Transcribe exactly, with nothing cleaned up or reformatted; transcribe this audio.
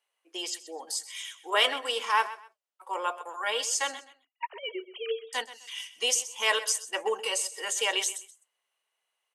these wounds. When we have collaboration, this helps the wound care specialist